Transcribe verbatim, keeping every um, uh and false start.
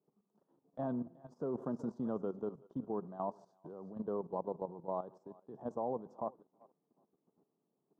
And so, for instance, you know, the, the keyboard mouse uh, window, blah, blah, blah, blah, blah, it's, it, it has all of its hard,